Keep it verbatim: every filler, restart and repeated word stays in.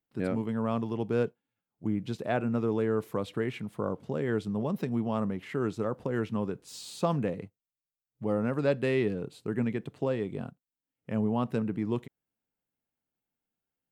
that's yeah. moving around a little bit. We just add another layer of frustration for our players. And the one thing we want to make sure is that our players know that someday, whenever that day is, they're going to get to play again. And we want them to be looking